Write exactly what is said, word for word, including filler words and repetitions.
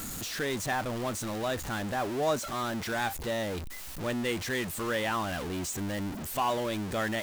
trades happen once in a lifetime. That was on draft day when they traded for Ray Allen, at least, and then following Garnett